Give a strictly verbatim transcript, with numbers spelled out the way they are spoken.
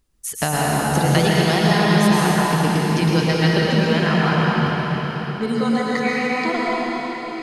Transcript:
Eee, ceritanya gimana bisa jadi content creator tuh gimana awalnya? Jadi content creator